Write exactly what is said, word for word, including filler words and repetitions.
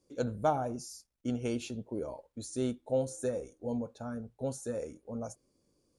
advice in Haitian Creole. You say conseil. One more time, conseil. On last